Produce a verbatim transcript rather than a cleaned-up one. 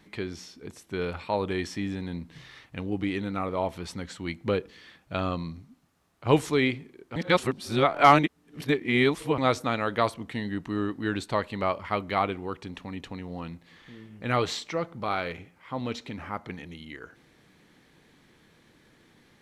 because it's the holiday season and, and we'll be in and out of the office next week. But um, hopefully, last night in our Gospel Community group, we were, we were just talking about how God had worked in twenty twenty-one. Mm. And I was struck by how much can happen in a year.